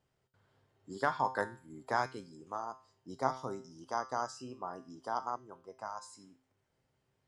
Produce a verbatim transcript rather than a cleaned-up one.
而家學緊瑜伽嘅姨媽，而家去宜家家私買宜家啱用嘅家私